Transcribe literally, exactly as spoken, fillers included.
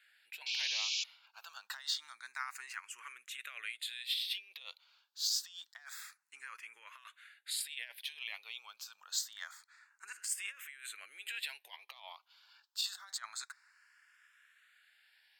状态的啊啊，他们很开心啊，跟大家分享说他们接到了一支新的 C F， 应该有听过哈 ，C F 就是两个英文字母的 C F。那这个 C F 又是什么？明明就是讲广告啊，其实他讲的是